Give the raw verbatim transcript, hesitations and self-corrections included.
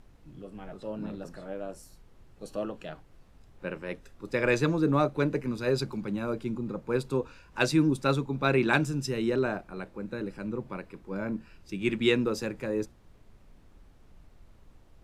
los maratones, las carreras, pues todo lo que hago. Perfecto. Pues te agradecemos de nueva cuenta que nos hayas acompañado aquí en Contrapuesto. Ha sido un gustazo, compadre, y láncense ahí a la, a la cuenta de Alejandro para que puedan seguir viendo acerca de esto.